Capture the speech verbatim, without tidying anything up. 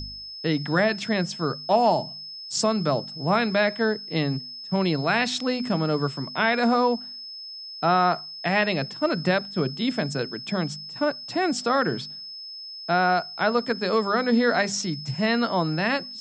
a grad transfer, all Sunbelt linebacker in Tony Lashley coming over from Idaho, uh, adding a ton of depth to a defense that returns t- ten starters. Uh, I look at the over under here. I see ten on that.